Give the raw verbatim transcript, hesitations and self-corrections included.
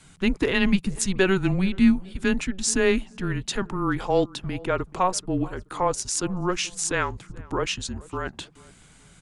Think the enemy can see better than we do, he ventured to say, during a temporary halt to make out if possible what had caused the sudden rush of sound through the brushes in front.